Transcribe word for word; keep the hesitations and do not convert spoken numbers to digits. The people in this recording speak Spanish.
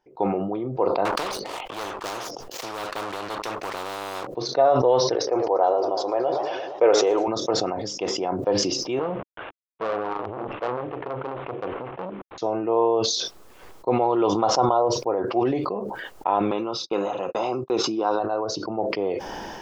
como muy importantes, y el cast se va cambiando temporada, pues cada dos, tres temporadas más o menos, pero sí hay algunos personajes que sí han persistido, pero realmente creo que los que persisten son los como los más amados por el público, a menos que de repente sí hagan algo así como que